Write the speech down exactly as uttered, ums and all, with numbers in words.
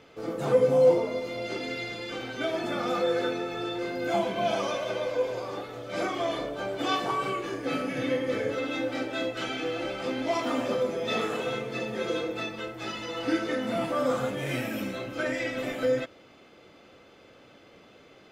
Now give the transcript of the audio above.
No more. No darling. No more. Come on. Walk on in. Walk on in. You can come on in, baby.